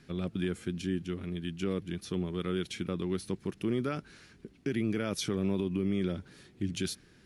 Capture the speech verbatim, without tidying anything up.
all'A P D F G Giovanni Di Giorgi, insomma, per averci dato questa opportunità. Ringrazio la Nuoto duemila, il gestore